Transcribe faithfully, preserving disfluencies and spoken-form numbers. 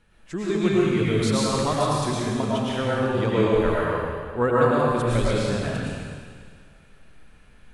Truly would he of himself constitute much terrible yellow peril, were it not his present